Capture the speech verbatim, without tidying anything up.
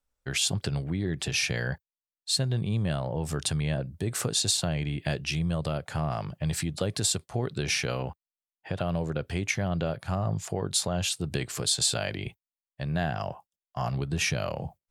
or something weird to share, send an email over to me at bigfoot society at gmail dot com. And if you'd like to support this show, head on over to patreon.com forward slash the Bigfoot Society. And now, on with the show.